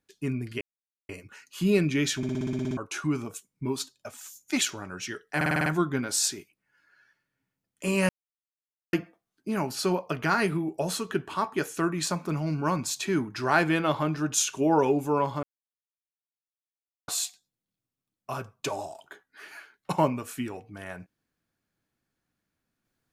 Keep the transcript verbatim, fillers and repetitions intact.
in the game. He and Jason are two of the most efficient runners you're ever going to see. And, like, you know, so a guy who also could pop you thirty-something home runs, too. Drive in one hundred, score over one hundred. A dog on the field, man.